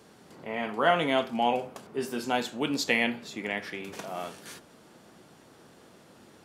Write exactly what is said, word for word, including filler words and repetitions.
And rounding out the model is this nice wooden stand, so you can actually uh,